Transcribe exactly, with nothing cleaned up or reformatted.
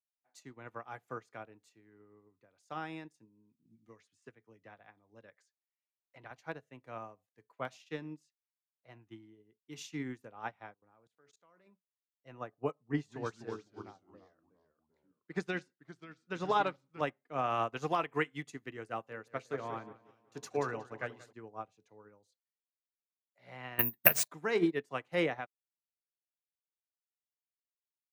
To whenever I first got into data science and more specifically data analytics. And I try to think of the questions and the issues that I had when I was first starting and like what resources were not there. Because there's Because there's there's a lot of like uh, there's a lot of great YouTube videos out there, especially on tutorials. Like I used to do a lot of tutorials, and that's great. It's like, hey, I have